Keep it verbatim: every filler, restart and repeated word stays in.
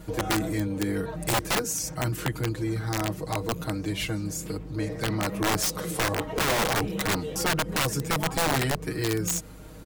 to be in their eighties and frequently have other conditions that make them at risk for poor outcome. So the positivity rate is